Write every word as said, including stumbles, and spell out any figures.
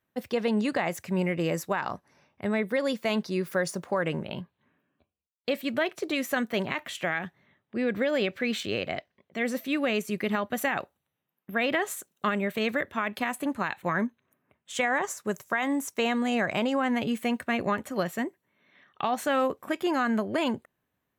with giving you guys community as well, and I really thank you for supporting me. If you'd like to do something extra, we would really appreciate it. There's a few ways you could help us out. Rate us on your favorite podcasting platform. Share us with friends, family, or anyone that you think might want to listen. Also, clicking on the link